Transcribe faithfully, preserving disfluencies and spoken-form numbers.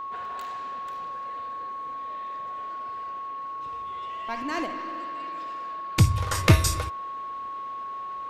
Погнали!